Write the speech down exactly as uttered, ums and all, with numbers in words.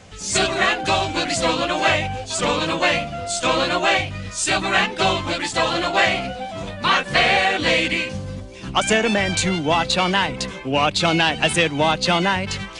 Silver and gold will be stolen away, stolen away, stolen away. Silver and gold will be stolen away, my fair lady. I'll set a man to watch all night, watch all night. I said watch all night.